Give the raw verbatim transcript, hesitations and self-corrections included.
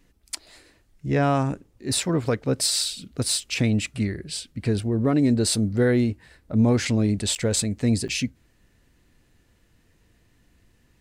Yeah, it's sort of like, let's let's change gears, because we're running into some very emotionally distressing things that she